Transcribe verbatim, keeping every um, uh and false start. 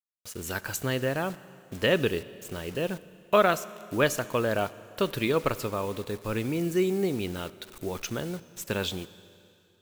Zacka Snydera, Debry Snyder oraz Wesa Collera. To trio pracowało do tej pory między innymi nad Watchmen, Strażnicy.